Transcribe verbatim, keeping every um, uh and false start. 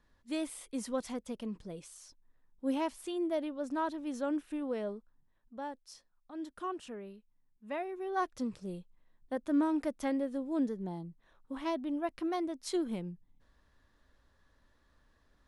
This is what had taken place. We have seen that it was not of his own free will, but, on the contrary, very reluctantly, that the monk attended the wounded man, who had been recommended to him.